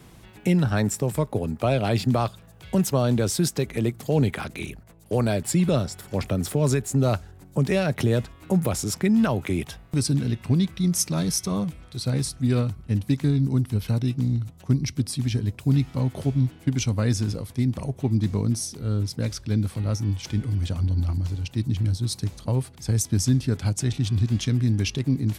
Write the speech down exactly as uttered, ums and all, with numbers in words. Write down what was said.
in Heinsdorfer Grund bei Reichenbach, und zwar in der Systec Elektronik A G. Ronald Sieber ist Vorstandsvorsitzender und er erklärt, um was es genau geht. Wir sind Elektronikdienstleister, das heißt, wir entwickeln und wir fertigen kundenspezifische Elektronikbaugruppen. Typischerweise ist auf den Baugruppen, die bei uns äh, das Werksgelände verlassen, stehen irgendwelche anderen Namen. Also da steht nicht mehr Systec drauf. Das heißt, wir sind hier tatsächlich ein Hidden Champion. Wir stecken in